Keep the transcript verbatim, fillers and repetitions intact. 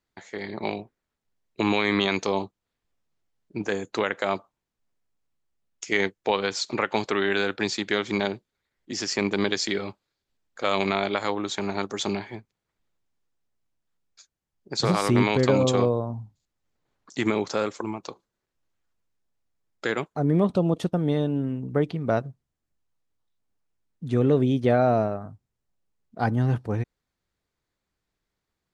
o un movimiento de tuerca que podés reconstruir del principio al final y se siente merecido cada una de las evoluciones del personaje. Eso es Eso algo que sí, me gusta mucho pero y me gusta del formato. Pero, a mí me gustó mucho también Breaking Bad. Yo lo vi ya años después.